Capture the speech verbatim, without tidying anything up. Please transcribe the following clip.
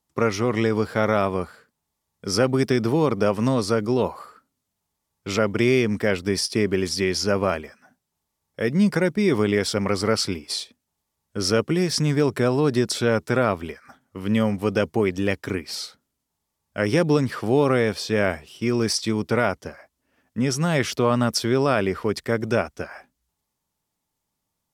прожорливых оравах. Забытый двор давно заглох. Жабреем каждый стебель здесь завален. Одни крапивы лесом разрослись. Заплесневел колодец и отравлен, в нем водопой для крыс. А яблонь хворая вся, хилость и утрата, не знаешь, что она цвела ли хоть когда-то.